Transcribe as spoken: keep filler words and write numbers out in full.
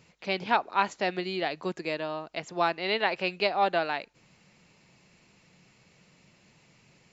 can help us family like go together as one and then like can get all the like